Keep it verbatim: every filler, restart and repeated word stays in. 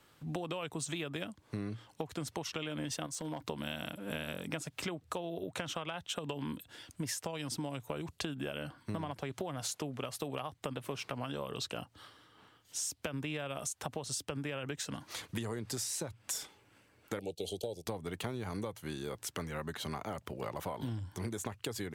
Både A I K:s vd mm. och den sportsliga ledningen känns som att de är eh, ganska kloka och, och kanske har lärt sig av de misstagen som A I K har gjort tidigare. Mm. När man har tagit på den här stora, stora hatten det första man gör och ska spendera, ta på sig spenderarbyxorna. Vi har ju inte sett däremot resultatet av det. Det kan ju hända att vi att spenderarbyxorna är på i alla fall. Mm. Det snackas ju